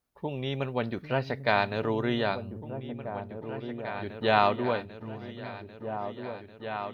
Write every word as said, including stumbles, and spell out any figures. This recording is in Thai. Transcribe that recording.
พรุ่งนี้มันวันหยุดราชการนะรู้หรือยังพรุ่งนี้มันวันหยุดราชการหยุดยาวด้วย